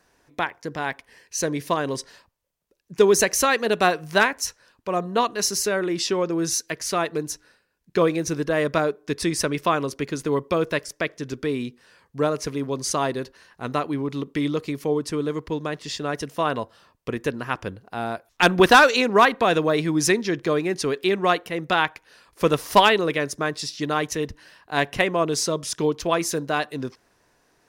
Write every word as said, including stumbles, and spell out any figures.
back-to-back semi-finals. There was excitement about that, but I'm not necessarily sure there was excitement going into the day about the two semi-finals, because they were both expected to be relatively one-sided, and that we would be looking forward to a Liverpool-Manchester United final, but it didn't happen. Uh, and without Ian Wright, by the way, who was injured going into it, Ian Wright came back for the final against Manchester United, uh, came on as sub, scored twice in that in the